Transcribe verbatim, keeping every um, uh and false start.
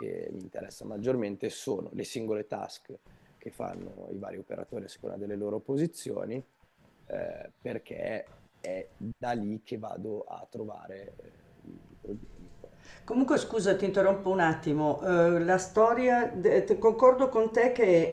che mi interessa maggiormente sono le singole task che fanno i vari operatori a seconda delle loro posizioni, eh, perché è da lì che vado a trovare eh, i problemi. Comunque scusa, ti interrompo un attimo, uh, la storia, de- concordo con te che